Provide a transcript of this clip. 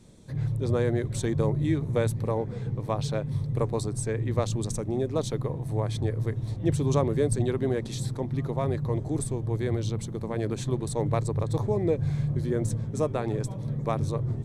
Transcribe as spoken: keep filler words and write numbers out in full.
Znajomi przyjdą i wesprą Wasze propozycje i Wasze uzasadnienie, dlaczego właśnie Wy. Nie przedłużamy więcej, nie robimy jakichś skomplikowanych konkursów, bo wiemy, że przygotowania do ślubu są bardzo pracochłonne, więc zadanie jest bardzo